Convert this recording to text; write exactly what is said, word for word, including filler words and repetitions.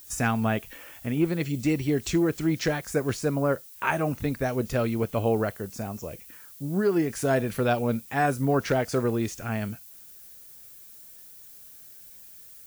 sound like. And even if you did hear two or three tracks that were similar, I don't think that would tell you what the whole record sounds like. Really excited for that one. As more tracks are released, I am